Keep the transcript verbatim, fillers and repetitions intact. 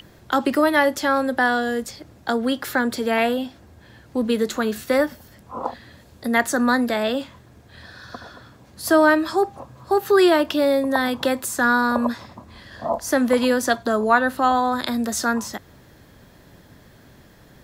I'll be going out of town about a week from today. Will be the twenty-fifth, and that's a Monday. So I'm hope hopefully I can uh, get some some videos of the waterfall and the sunset.